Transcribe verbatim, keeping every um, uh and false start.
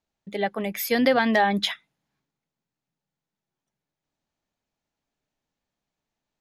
de la conexión de banda ancha.